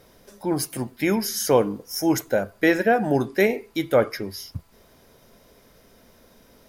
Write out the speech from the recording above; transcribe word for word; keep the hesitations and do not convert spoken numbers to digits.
Constructius són: fusta, pedra, morter i totxos.